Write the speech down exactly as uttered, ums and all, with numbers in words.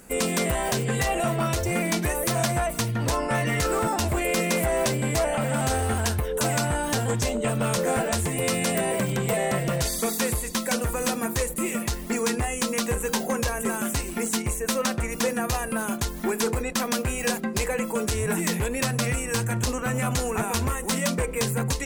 lelo mateka mongani lumbwi kuchinja makalasi bavesi tikanovala mavesti iwe naine teze kukondana nishi isezona tilipena vana wenze kunitamangira nikalikunjira nonilandilila katundu na nyamula uyembekeza kuti